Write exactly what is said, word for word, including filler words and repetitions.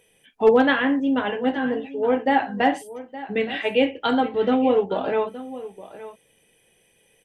هو انا عندي معلومات عن الحوار ده بس من حاجات انا بدور وبقرا.